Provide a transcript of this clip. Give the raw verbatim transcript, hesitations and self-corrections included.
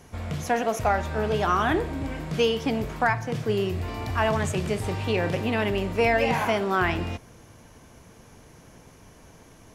Surgical scars early on, mm-hmm. they can practically, I don't want to say disappear, but you know what I mean, very yeah. thin line.